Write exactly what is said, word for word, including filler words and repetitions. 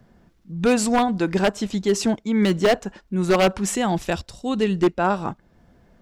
besoin de gratification immédiate nous aura poussé à en faire trop dès le départ.